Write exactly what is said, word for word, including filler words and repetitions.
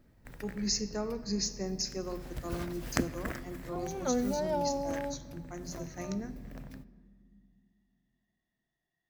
Publiciteu l'existència del catalanitzador entre les vostres amistats, companys de feina.